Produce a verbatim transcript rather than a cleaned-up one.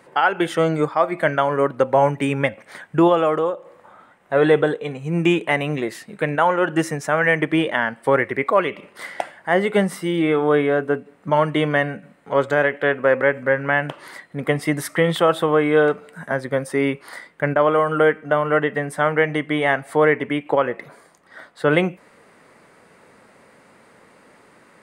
I'll be showing you how we can download the Bounty Min Duolodo, available in Hindi and English. You can download this in seven twenty p and four eighty p quality. As you can see over here, the Bounty Min was directed by Brett Bredman. And you can see the screenshots over here. As you can see, you can download it, download it in seven twenty p and four eighty p quality. So link